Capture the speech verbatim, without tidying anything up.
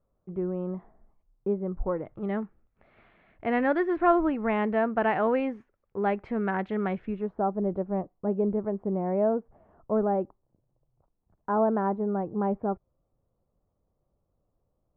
doing is important, you know? And I know this is probably random, but I always like to imagine my future self in a different, like in different scenarios, or like I'll imagine like myself